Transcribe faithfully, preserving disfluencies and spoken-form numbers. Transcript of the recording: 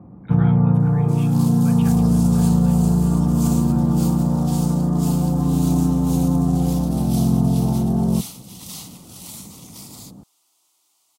Crown of Creation by Jackson Family.